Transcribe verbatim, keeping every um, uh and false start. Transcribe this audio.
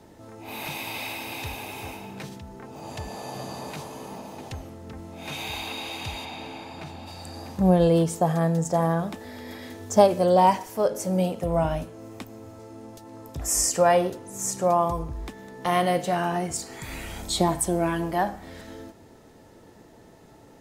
Release the hands down. Take the left foot to meet the right. Straight, strong, energized, chaturanga.